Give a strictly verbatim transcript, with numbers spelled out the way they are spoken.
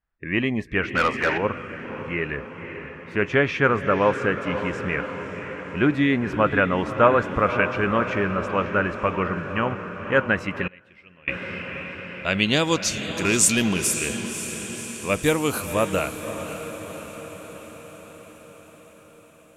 Вели неспешный разговор, ели. Все чаще раздавался тихий смех. Люди, несмотря на усталость прошедшей ночи, наслаждались погожим днем и относительной тишиной. А меня вот грызли мысли. Во-первых, вода.